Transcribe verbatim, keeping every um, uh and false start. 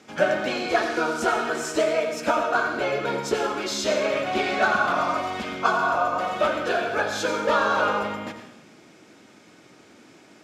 Heard the echoes of mistakes, call our name until we shake it off, off, under pressure, off.